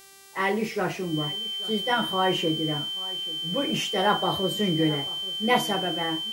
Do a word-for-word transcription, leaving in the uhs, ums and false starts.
əlli üç yaşım var. Sizdən xahiş edirəm. Bu işlərə baxılsın görək. Nə səbəbə?